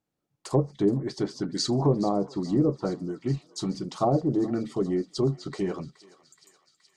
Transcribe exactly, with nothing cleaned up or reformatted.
Trotzdem ist es den Besuchern nahezu jederzeit möglich, zum zentral gelegenen Foyer zurückzukehren.